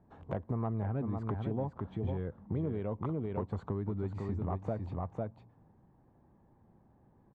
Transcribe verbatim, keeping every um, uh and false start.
Tak to na mňa hneď vyskočilo, že minulý rok, minulý rok počas covidu dvetisícdvadsať